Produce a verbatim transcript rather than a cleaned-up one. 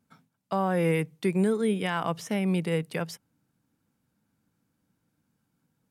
og øh, dykke ned i. Jeg opsagde mit øh, job